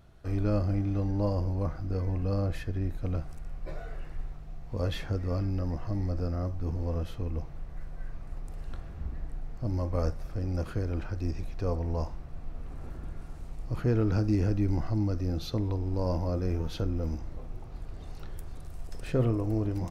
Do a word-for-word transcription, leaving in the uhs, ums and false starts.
لا إله إلا الله وحده لا شريك له وأشهد أن محمدا عبده ورسوله أما بعد فإن خير الحديث كتاب الله وخير الهدي هدي محمد صلى الله عليه وسلم وشر الأمور